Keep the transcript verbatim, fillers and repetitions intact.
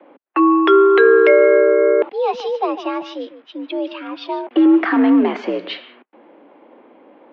你有新版消息，请注意查收。Incoming message.